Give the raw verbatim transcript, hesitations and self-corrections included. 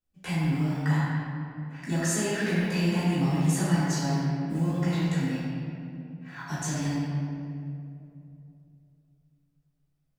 기타는 무언가, 역사의 흐름을 대단히 멀리서 완주한 무언가를 통해 어쩌면